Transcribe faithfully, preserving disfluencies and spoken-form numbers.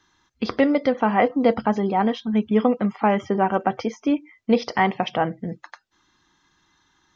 Ich bin mit dem Verhalten der brasilianischen Regierung im Fall Cesare Battisti nicht einverstanden.